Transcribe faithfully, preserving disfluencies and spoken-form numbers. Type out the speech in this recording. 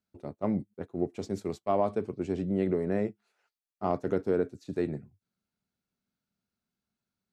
Tam jako občas něco rozpáváte, protože řídí někdo jiný a takhle to jedete tři týdny.